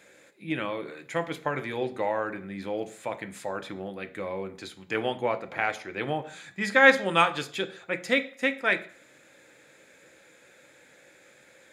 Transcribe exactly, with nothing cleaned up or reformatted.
you know, Trump is part of the old guard and these old fucking farts who won't let go and just they won't go out the pasture. They won't. These guys will not just like take take like.